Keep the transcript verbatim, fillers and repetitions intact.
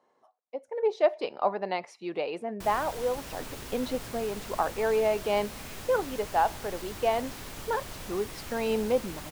It's going to be shifting over the next few days, and that will start to inch its way into our area again. It'll heat us up for the weekend. Not too extreme, mid